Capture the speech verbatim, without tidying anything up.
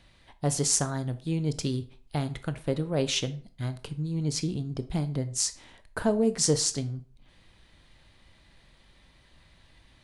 as a sign of unity and confederation and community independence coexisting.